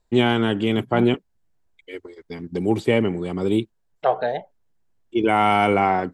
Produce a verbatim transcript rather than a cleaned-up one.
aquí en España, eh, pues, de, de Murcia, y me mudé a Madrid. Ok. Y la, la